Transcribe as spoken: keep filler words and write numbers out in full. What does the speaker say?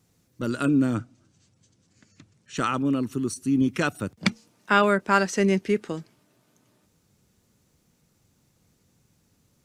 بل أن شعبنا الفلسطيني كافة. Our Palestinian people